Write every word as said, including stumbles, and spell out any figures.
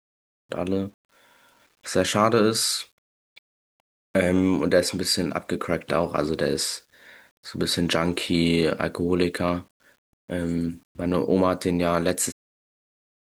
alle. Was sehr schade ist. Ähm, und der ist ein bisschen abgecrackt auch. Also der ist so ein bisschen Junkie, Alkoholiker. Ähm, meine Oma hat den ja letztes